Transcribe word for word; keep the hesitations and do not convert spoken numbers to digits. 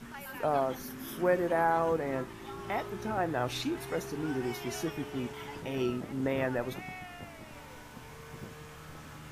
uh, sweat it out. And at the time, now, she expressed to me that it was specifically a man that was